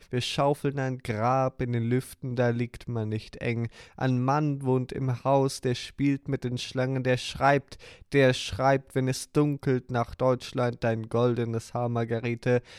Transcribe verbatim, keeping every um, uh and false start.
Wir schaufeln ein Grab in den Lüften, da liegt man nicht eng. Ein Mann wohnt im Haus, der spielt mit den Schlangen, der schreibt, der schreibt, wenn es dunkelt, nach Deutschland dein goldenes Haar, Margarete.